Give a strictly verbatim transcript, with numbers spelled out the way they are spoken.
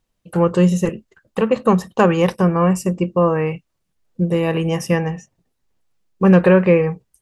Y como tú dices, el- creo que es concepto abierto, ¿no? Ese tipo de, de alineaciones. Bueno, creo que